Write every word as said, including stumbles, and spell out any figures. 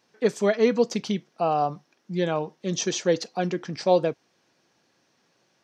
if we're able to keep, um, you know, interest rates under control, that